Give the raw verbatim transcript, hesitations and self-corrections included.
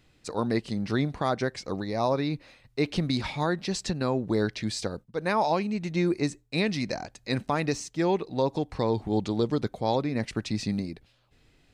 or making dream projects a reality, it can be hard just to know where to start. But now all you need to do is Angie that and find a skilled local pro who will deliver the quality and expertise you need.